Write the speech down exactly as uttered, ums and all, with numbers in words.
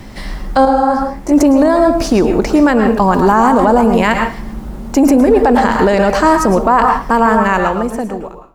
เออจริงๆเรื่องผิวที่มันอ่อนล้าหรือว่าอะไรเงี้ยจริงๆไม่มีปัญหาเลยเนาะถ้าสมมติว่าตารางงานเราไม่สะดวก